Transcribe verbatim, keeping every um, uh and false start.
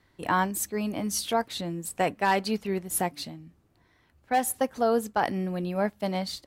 the on-screen instructions that guide you through the section. Press the close button when you are finished